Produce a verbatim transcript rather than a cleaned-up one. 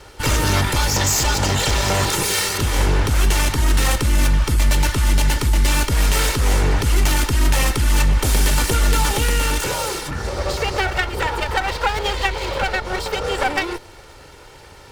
Świetna organizacja, całe szkolenie z Jumping Froga było świetnie zorganizowane.